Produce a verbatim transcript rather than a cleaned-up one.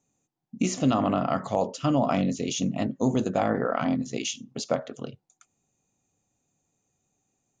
These phenomena are called tunnel ionization and over-the-barrier ionization, respectively.